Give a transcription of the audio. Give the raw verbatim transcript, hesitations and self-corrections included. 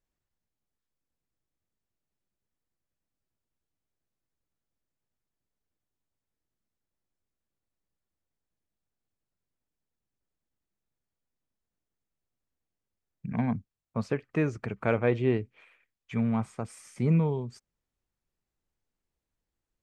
Não, com certeza, cara. O cara vai de, de um assassino